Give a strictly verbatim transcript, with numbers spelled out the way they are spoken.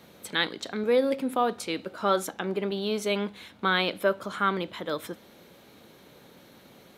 tonight, which I'm really looking forward to because I'm going to be using my vocal harmony pedal for